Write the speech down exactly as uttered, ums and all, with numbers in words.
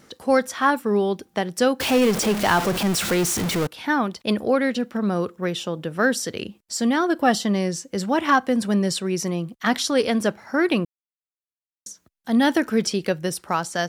Courts have ruled that it's okay to take the applicant's race into account in order to promote racial diversity. So now the question is, is what happens when this reasoning actually ends up hurting? Another critique of this process